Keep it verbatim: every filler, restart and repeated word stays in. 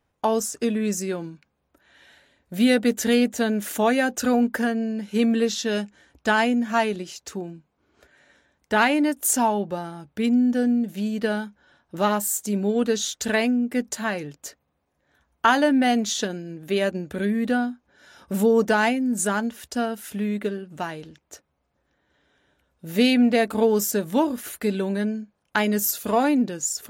aus Elysium. Wir betreten feuertrunken, himmlische, dein Heiligtum. Deine Zauber binden wieder, was die Mode streng geteilt. Alle Menschen werden Brüder, wo dein sanfter Flügel weilt. Wem der große Wurf gelungen, eines Freundes